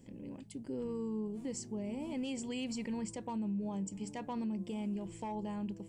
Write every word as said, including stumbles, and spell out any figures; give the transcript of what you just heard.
And we want to go this way. And these leaves, you can only step on them once. If you step on them again, you'll fall down to the